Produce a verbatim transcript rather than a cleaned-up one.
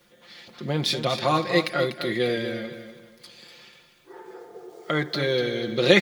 Mensen, dat haal ik uit de, uit de bericht.